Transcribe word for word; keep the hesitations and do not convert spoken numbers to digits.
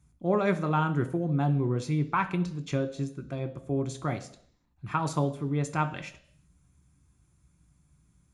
All over the land, reformed men were received back into the churches that they had before disgraced, and households were re-established.